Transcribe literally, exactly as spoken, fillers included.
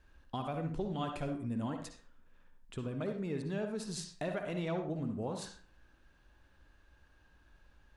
I've had 'em pull my coat in the night, till they made me as nervous as ever any old woman was.